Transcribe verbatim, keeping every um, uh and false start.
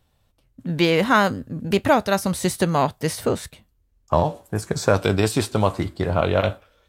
Vi, han, vi pratar alltså om systematiskt fusk. Ja, det ska jag säga att det är systematik i det här. Jag,